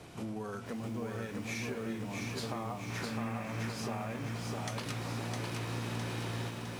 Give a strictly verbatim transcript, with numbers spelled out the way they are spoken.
work. I'm going to go ahead and show you on top, top, side, side.